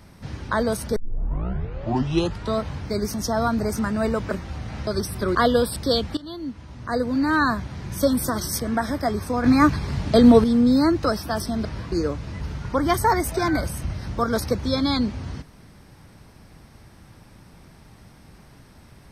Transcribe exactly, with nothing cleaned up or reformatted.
a los que proyecto del licenciado Andrés Manuel López lo destruye, a los que tienen alguna sensación en Baja California, el movimiento está siendo ruido. Por ya sabes quiénes, por los que tienen